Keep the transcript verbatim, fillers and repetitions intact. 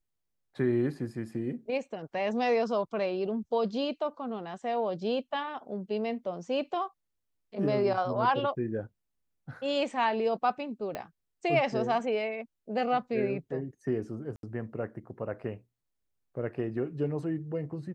Sí, sí, sí, sí. Listo, entonces medio sofreír un pollito con una cebollita, un pimentoncito, y Y medio una adobarlo tortilla. y salió para pintura. Sí, Ok, eso es así de, de ok, rapidito. ok. Sí, eso, es- eso es bien práctico. ¿Para qué? Para que yo, yo no soy buen